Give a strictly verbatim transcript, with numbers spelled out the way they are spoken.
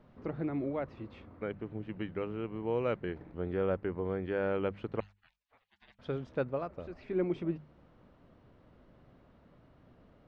trochę nam ułatwić. Najpierw musi być gorzej, żeby było lepiej. Będzie lepiej, bo będzie lepszy tron. Przeżyć te dwa lata. Przez chwilę musi być